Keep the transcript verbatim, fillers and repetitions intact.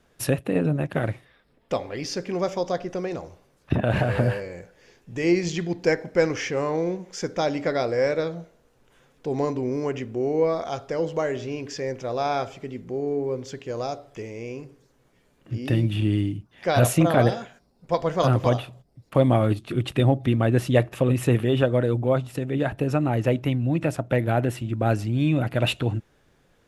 Certeza, né, cara? Então, é isso aqui não vai faltar aqui também não. Desde boteco pé no chão, você tá ali com a galera, tomando uma de boa, até os barzinhos que você entra lá, fica de boa, não sei o que lá, tem. E, Entendi. cara, Assim, pra cara, lá. po- Pode falar, ah, pode pode. falar. Foi mal, eu te, eu te interrompi, mas assim, já que tu falou em cerveja, agora eu gosto de cerveja artesanais. Aí tem muito essa pegada assim de barzinho, aquelas torneiras.